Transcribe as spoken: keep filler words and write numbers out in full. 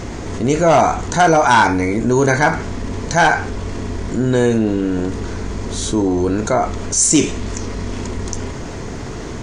ทีนี้ก็ถ้าเราอ่านอย่างนี้ดูนะครับถ้าหนึ่ง ศูนย์ก็สิบ